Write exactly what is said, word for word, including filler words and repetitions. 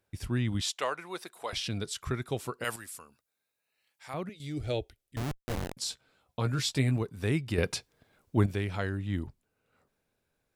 Three, we started with a question that's critical for every firm. How do you help your clients understand what they get when they hire you?